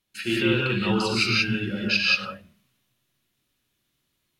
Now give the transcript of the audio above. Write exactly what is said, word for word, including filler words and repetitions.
Feder genauso schnell wie ein Stein.